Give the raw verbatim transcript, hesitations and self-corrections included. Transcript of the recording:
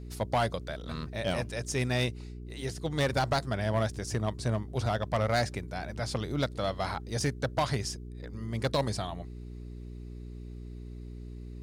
paikotellen. Mm, et, et, et siinä ei, ja kun mietitään Batmania monesti, että siinä on, siinä on usein aika paljon räiskintää, niin tässä oli yllättävän vähän. Ja sitten pahis, minkä Tomi sanoi mun.